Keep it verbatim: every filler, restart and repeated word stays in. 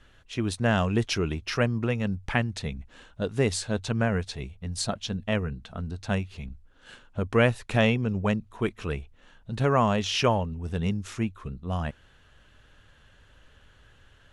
She was now literally trembling and panting at this her temerity in such an errant undertaking. Her breath came and went quickly, and her eyes shone with an infrequent light.